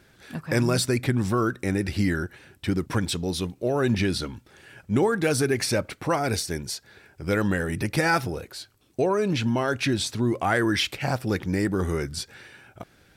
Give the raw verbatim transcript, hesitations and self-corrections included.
okay. unless they convert and adhere to the principles of Orangism. Nor does it accept Protestants that are married to Catholics. Orange marches through Irish Catholic neighborhoods